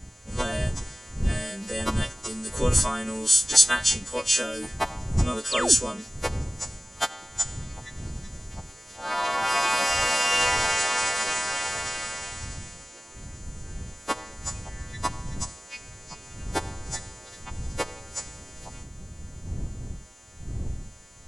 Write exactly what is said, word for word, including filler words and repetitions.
there, and then in the quarterfinals, dispatching Pocho, another close one.